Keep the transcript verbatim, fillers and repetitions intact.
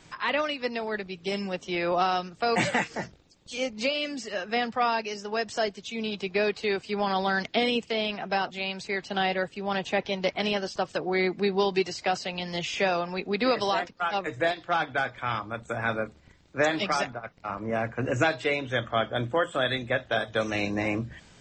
I don't even know where to begin with you. Um, folks, James Van Praagh is the website that you need to go to if you want to learn anything about James here tonight, or if you want to check into any of the stuff that we we will be discussing in this show. And we, we do have it's a lot to cover. It's van praagh dot com. That's how that van praagh dot com. Yeah, because it's not James Van Praagh. Unfortunately, I didn't get that domain name.